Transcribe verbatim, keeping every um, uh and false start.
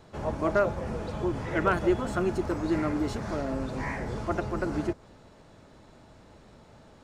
बाट एडभान्स दिएको सँगै चित्त बुझे नबुझेपछि पटक पटक भिजिट